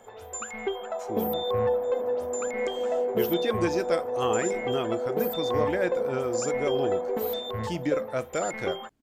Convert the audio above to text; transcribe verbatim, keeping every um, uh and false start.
форму. Между тем, газета «Ай» на выходных возглавляет э, заголовок «Кибератака